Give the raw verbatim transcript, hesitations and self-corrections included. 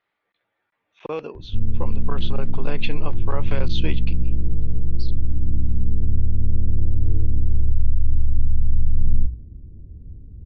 Photos from the personal collection of Raphael Sweicki.